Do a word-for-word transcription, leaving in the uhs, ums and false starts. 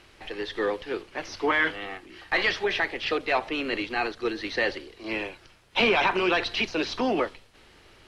after this girl, too. That's square. Yeah. I just wish I could show Delphine that he's not as good as he says he is. Yeah. Hey, I happen to know he likes cheats on his schoolwork.